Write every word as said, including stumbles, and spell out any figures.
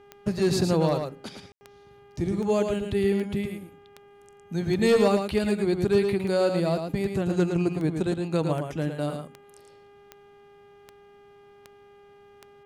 చేసిన వారు. తిరుగుబాటు అంటే ఏమిటి? నువ్వు వినే వాక్యానికి వ్యతిరేకంగా, నీ ఆత్మీయ తల్లిదండ్రులకు వ్యతిరేకంగా మాట్లాడినా,